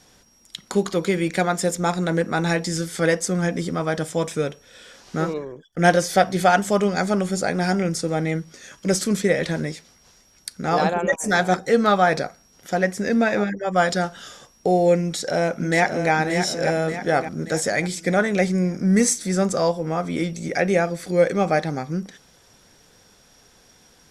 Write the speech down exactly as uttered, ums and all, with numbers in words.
guckt, okay, wie kann man es jetzt machen, damit man halt diese Verletzung halt nicht immer weiter fortführt. Ne? Mhm. Und hat das, die Verantwortung einfach nur fürs eigene Handeln zu übernehmen. Und das tun viele Eltern nicht. Na, und verletzen einfach immer weiter. Verletzen immer, immer, immer weiter. Und äh, merken gar nicht, äh, ja, dass sie eigentlich genau den gleichen Mist wie sonst auch immer, wie die all die Jahre früher immer weitermachen.